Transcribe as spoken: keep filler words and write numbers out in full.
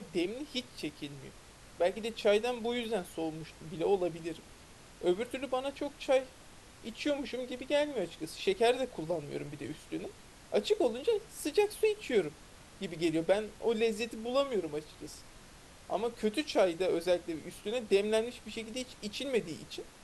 demli hiç çekilmiyor. Belki de çaydan bu yüzden soğumuş bile olabilirim. Öbür türlü bana çok çay içiyormuşum gibi gelmiyor açıkçası. Şeker de kullanmıyorum bir de üstüne. Açık olunca sıcak su içiyorum gibi geliyor. Ben o lezzeti bulamıyorum açıkçası. Ama kötü çayda özellikle üstüne demlenmiş bir şekilde hiç içilmediği için